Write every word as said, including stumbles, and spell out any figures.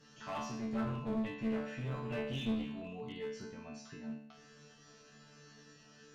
Straße gegangen, um entweder für oder gegen die Homo-Ehe zu demonstrieren.